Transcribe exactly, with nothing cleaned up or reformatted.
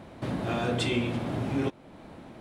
uh, to